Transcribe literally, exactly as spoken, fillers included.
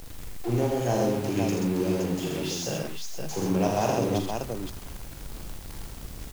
Una vegada obtingut el model d'entrevista, formarà part de la part de